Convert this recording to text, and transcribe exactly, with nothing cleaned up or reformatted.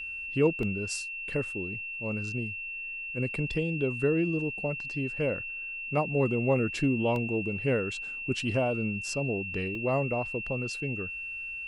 He opened this carefully on his knee, and it contained a very little quantity of hair, not more than one or two long golden hairs, which he had in some old day wound off upon his finger.